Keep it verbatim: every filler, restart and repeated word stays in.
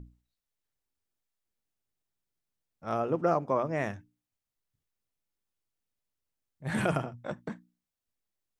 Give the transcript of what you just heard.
Ờ, lúc đó ông còn ở Nga.